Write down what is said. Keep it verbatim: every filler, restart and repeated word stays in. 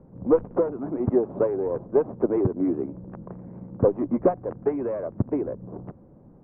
Mister President, let me just say this. This, to me, is amusing. Because you, you got to be there to feel it.